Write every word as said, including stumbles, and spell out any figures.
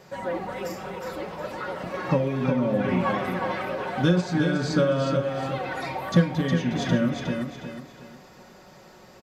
This is uh, Temptations.